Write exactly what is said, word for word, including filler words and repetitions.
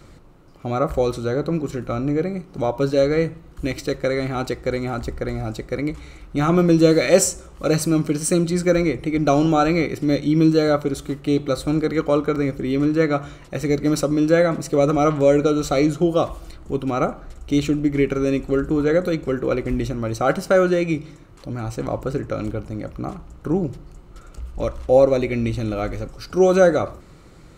हमारा फॉल्स हो जाएगा तो हम कुछ रिटर्न नहीं करेंगे, तो वापस जाएगा ये, नेक्स्ट चेक करेगा, यहाँ चेक करेंगे, यहाँ चेक करेंगे, यहाँ चेक करेंगे, यहाँ हमें मिल जाएगा एस, और एस में हम फिर से सेम चीज़ करेंगे, ठीक है, डाउन मारेंगे, इसमें ई मिल जाएगा, फिर उसके के प्लस वन करके कॉल कर देंगे, फिर ये मिल जाएगा, ऐसे करके हमें सब मिल जाएगा। इसके बाद हमारा वर्ड का जो साइज़ होगा वो तुम्हारा के should be greater than equal to हो जाएगा, तो इक्वल टू वाली कंडीशन हमारी सेटिस्फाई हो जाएगी, तो हम यहाँ से वापस रिटर्न कर देंगे अपना ट्रू, और और वाली कंडीशन लगा के सब कुछ ट्रू हो जाएगा।